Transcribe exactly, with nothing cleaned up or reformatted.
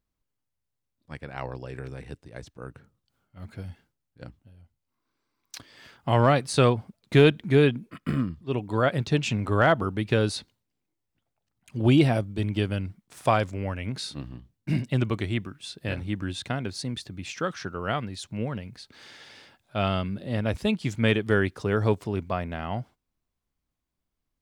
like an hour later, they hit the iceberg. Okay. Yeah. Yeah. All right. So good, good little gra- intention grabber, because we have been given five warnings mm-hmm. in the book of Hebrews, and yeah. Hebrews kind of seems to be structured around these warnings. Um, and I think you've made it very clear, hopefully by now,